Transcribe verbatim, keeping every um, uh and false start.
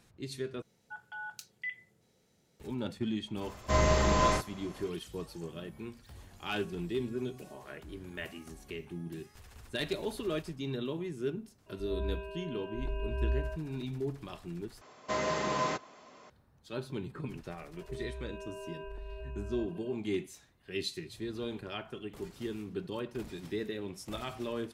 Ich werde das, um natürlich noch das Video für euch vorzubereiten. Also in dem Sinne, boah, immer dieses Geldudel. Seid ihr auch so Leute, die in der Lobby sind, also in der Pre-Lobby und direkt einen Emote machen müsst? Schreibt es mal in die Kommentare, würde mich echt mal interessieren. So, worum geht's? Richtig, wir sollen Charakter rekrutieren, bedeutet, der, der uns nachläuft,